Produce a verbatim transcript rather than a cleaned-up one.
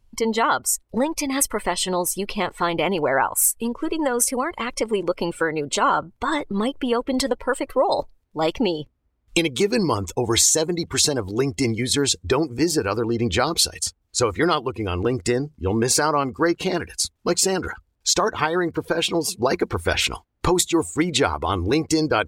LinkedIn Jobs. LinkedIn has professionals you can't find anywhere else, including those who aren't actively looking for a new job, but might be open to the perfect role, like me. In a given month, over seventy percent of LinkedIn users don't visit other leading job sites. So if you're not looking on LinkedIn, you'll miss out on great candidates, like Sandra. Start hiring professionals like a professional. Post your free job on linkedin dot